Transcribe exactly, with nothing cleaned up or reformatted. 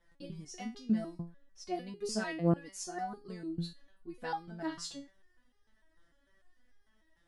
In his empty mill, standing beside one of its silent looms, we found the master.